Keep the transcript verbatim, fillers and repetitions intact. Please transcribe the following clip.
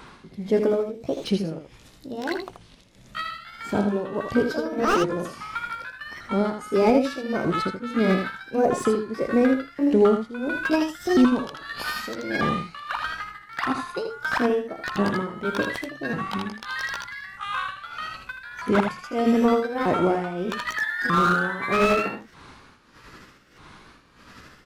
Juggle all your pictures up. Yeah. Let's have a look what picture we're going with. Oh, that's the ocean that we took, isn't it? Let's see, was it me? The water one? Yes, you so, yeah. I think so, but that might be a bit tricky, I think. So we have to turn them all the right way, and then the right way over.